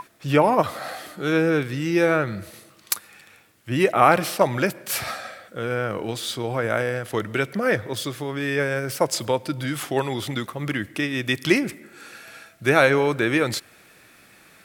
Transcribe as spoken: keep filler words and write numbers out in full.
Ja, vi, vi er samlet, og så har jeg forberedt meg, og så får vi satse på at du får noe som du kan bruke i ditt liv. Det er jo det vi ønsker.